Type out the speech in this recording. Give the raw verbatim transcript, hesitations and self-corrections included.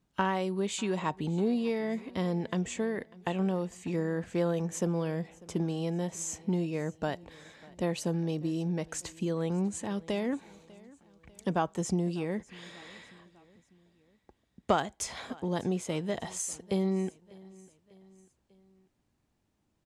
I wish you a happy new year, and I'm sure, I don't know if you're feeling similar to me in this new year, but there are some maybe mixed feelings out there about this new year. But let me say this, in